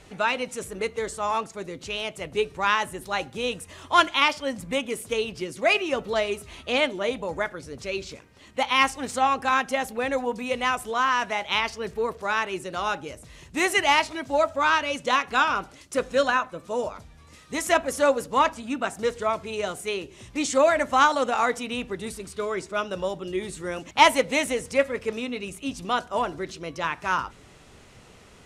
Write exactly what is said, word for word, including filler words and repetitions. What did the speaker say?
Invited to submit their songs for their chance at big prizes like gigs on Ashland's biggest stages, radio plays, and label representation. The Ashland Song Contest winner will be announced live at Ashland for Fridays in August. Visit ashland for fridays dot com to fill out the form. This episode was brought to you by Smith Strong P L C. Be sure to follow the R T D producing stories from the mobile newsroom as it visits different communities each month on richmond dot com.